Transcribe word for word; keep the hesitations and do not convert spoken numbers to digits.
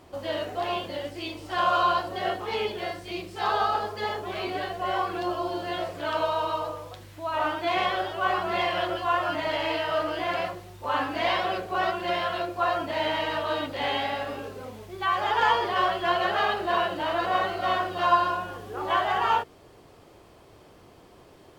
De brede zien saus, de brede zien saus, de brede verloede slaaf. Quanelle, quanelle, quanelle, quanelle, quanelle, quanelle, la la la la la la la la la la la la.